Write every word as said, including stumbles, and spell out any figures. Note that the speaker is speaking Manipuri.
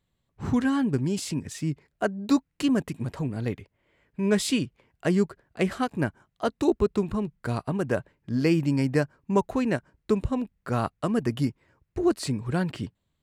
ꯍꯨꯔꯥꯟꯕ ꯃꯤꯁꯤꯡ ꯑꯁꯤ ꯑꯗꯨꯛꯀꯤ ꯃꯇꯤꯛ ꯃꯊꯧꯅꯥ ꯂꯩꯔꯦ꯫ ꯉꯁꯤ ꯑꯌꯨꯛ ꯑꯩꯍꯥꯛꯅ ꯑꯇꯣꯞꯄ ꯇꯨꯝꯐꯝ ꯀꯥ ꯑꯃꯗ ꯂꯩꯔꯤꯉꯩꯗ ꯃꯈꯣꯏꯅ ꯇꯨꯝꯐꯝ ꯀꯥ ꯑꯃꯗꯒꯤ ꯄꯣꯠꯁꯤꯡ ꯍꯨꯔꯥꯟꯈꯤ꯫